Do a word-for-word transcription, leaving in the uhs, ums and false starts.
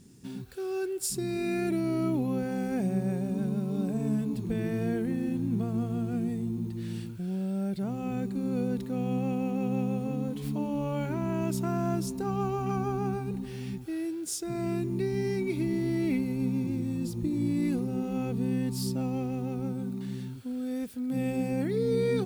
Consider well and bear in mind what our good God for us has done in sending his beloved Son with Mary